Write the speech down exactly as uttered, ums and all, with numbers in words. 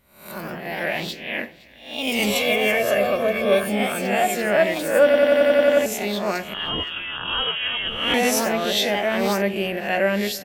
I want to gain a better understanding.